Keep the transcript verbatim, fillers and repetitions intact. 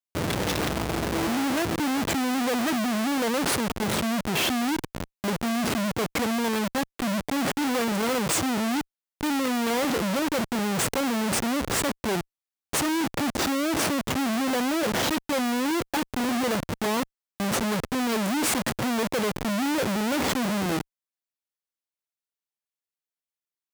L'Europe est une nouvelle vague de violence entre sunnites et chiites. Le pays subit actuellement l'impact du conflit voisin en Syrie, témoignage d'un quelques instants de Monseigneur Sapel. Ces mille chrétiens sont tués violemment chaque année à cause de la foi. Monseigneur Tomazi s'exprimait à la tribune des Nations Unies.